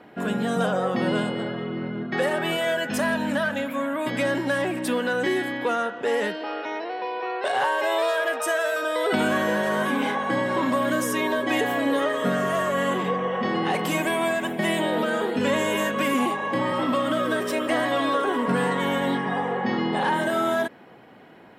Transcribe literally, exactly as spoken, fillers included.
Kwenye love baby, anytime nani vuruge night tunalive kwa bed. I don't wanna turn away, mbona sina beef no way. I give you everything my baby, mbona unachanganya my brain. I don't wanna